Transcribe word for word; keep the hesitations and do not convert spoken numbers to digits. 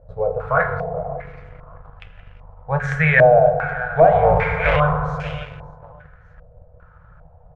That's what the fight was about. What's the, uh, what you